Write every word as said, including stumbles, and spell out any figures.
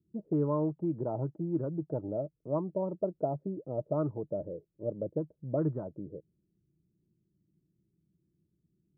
सेवाओं की ग्राहकी रद्द करना आमतौर पर काफी आसान होता है और बचत बढ़ जाती है।